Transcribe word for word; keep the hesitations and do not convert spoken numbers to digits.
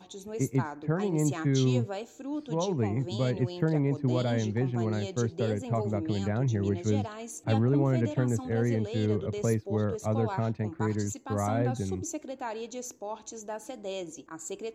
no estado. A iniciativa é fruto de convênio entre a Codenge e Companhia de Desenvolvimento de Minas Gerais e a Confederação Brasileira do Desporto Escolar, com participação da Subsecretaria de Esportes da CEDESE. A secretaria